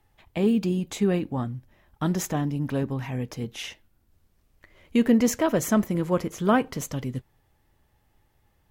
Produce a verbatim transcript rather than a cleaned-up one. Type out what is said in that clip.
A D two eighty-one, Understanding Global Heritage. You can discover something of what it's like to study the